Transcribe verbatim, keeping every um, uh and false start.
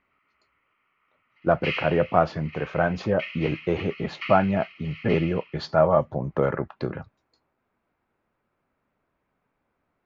La precaria paz entre Francia y el eje España-Imperio estaba a punto de ruptura.